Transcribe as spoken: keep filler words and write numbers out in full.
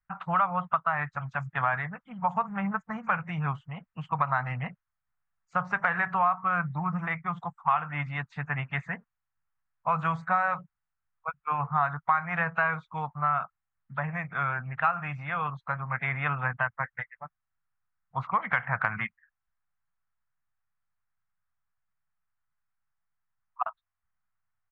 थोड़ा बहुत पता है चमचम के बारे में कि बहुत मेहनत नहीं पड़ती है उसमें, उसको बनाने में। सबसे पहले तो आप दूध लेके उसको फाड़ दीजिए अच्छे तरीके से। और जो उसका जो हाँ जो पानी रहता है उसको अपना बहने अ, निकाल दीजिए, और उसका जो मटेरियल रहता है फटने के बाद उसको इकट्ठा कर लीजिए। हाँ,